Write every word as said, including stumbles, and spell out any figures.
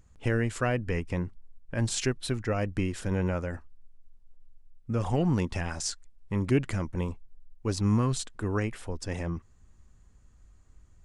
hairy fried bacon, and strips of dried beef in another. The homely task, in good company, was most grateful to him.